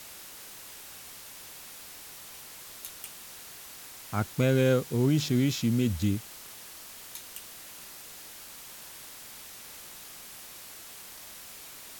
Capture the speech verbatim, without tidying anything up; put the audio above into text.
Àpẹẹrẹ oríṣiríṣi méje.